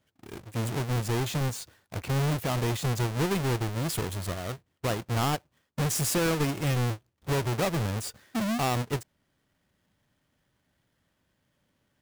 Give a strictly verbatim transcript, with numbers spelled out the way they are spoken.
these organizations, uh, community foundations are really where the resources are, right? Not necessarily in local governments. Mm-hmm. um, it's